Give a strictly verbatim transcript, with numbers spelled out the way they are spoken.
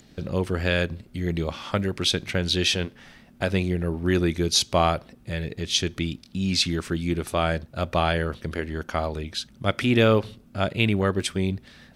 an overhead, you're going to do a one hundred percent transition, I think you're in a really good spot, and it should be easier for you to find a buyer compared to your colleagues. My P E T O, uh, anywhere between